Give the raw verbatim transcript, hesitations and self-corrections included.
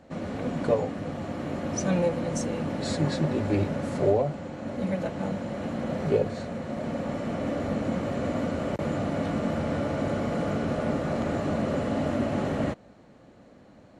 Go. So I'm moving to C. C, C, D, B. Four. You heard that, pal? Yes.